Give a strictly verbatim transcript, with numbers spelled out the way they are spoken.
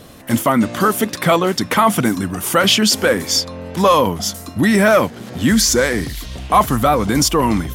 and find the perfect color to confidently refresh your space. Lowe's, we help, you save. Offer valid in-store only.